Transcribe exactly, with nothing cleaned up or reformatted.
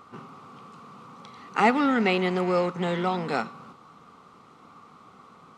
I will remain in the world no longer.